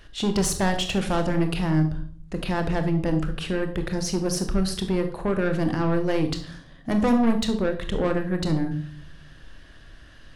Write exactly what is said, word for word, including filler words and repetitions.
She dispatched her father in a cab, the cab having been procured because he was supposed to be a quarter of an hour late, and then went to work to order her dinner.